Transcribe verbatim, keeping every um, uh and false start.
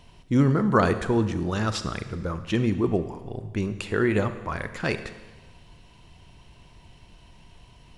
You remember I told you last night about Jimmy Wibblewobble being carried up by a kite.